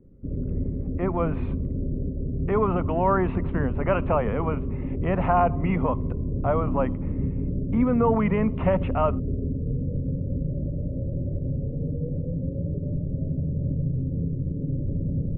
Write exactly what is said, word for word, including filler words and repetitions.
It was, it was a glorious experience. I got to tell you, it was, it had me hooked. I was like, even though we didn't catch a